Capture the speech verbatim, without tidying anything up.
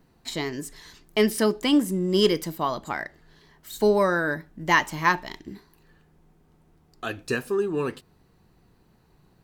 actions. And so things needed to fall apart for that to happen. I definitely want to